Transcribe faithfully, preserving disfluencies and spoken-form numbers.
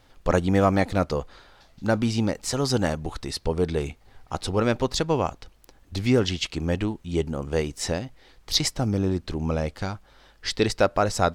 Poradíme vám, jak na to. Nabízíme celozrnné buchty z povidly. A co budeme potřebovat? Dvě lžičky medu, jedno vejce, tři sta mililitrů mléka, čtyři sta padesát